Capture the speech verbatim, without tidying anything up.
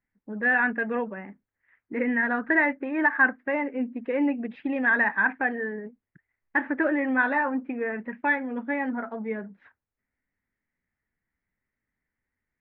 وده عن تجربة يعني. لأن لو طلعت تقيلة حرفيا انت كأنك بتشيلي معلقة، عارفة ال... عارفة تقلي المعلقة وانت بترفعي الملوخية، نهار أبيض.